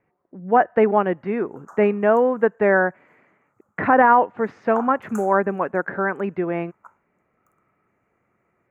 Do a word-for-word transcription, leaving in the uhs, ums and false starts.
what they want to do. They know that they're cut out for so much more than what they're currently doing.